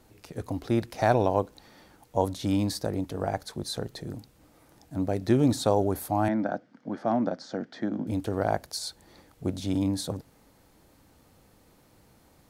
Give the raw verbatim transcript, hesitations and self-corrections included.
a complete catalog of genes that interacts with S I R two. And by doing so, we find that we found that S I R two interacts with genes of